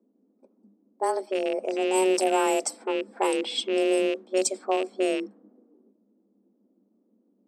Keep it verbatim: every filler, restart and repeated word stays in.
Belle vue is a name derived from French meaning beautiful view.